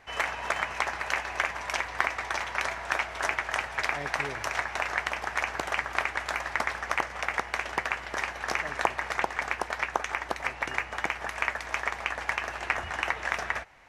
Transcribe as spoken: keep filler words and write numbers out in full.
Thank you. Thank you. Thank you.